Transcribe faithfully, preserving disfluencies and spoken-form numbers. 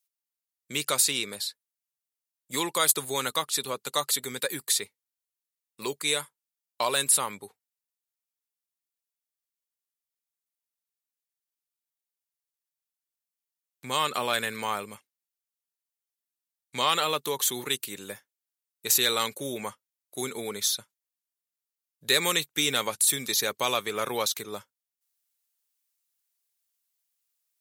Mika Siimes. Julkaistu vuonna kaksituhattakaksikymmentäyksi. Lukija Alen Sambu. Maanalainen maailma. Maan alla tuoksuu rikille, ja siellä on kuuma kuin uunissa. Demonit piinavat syntisiä palavilla ruoskilla.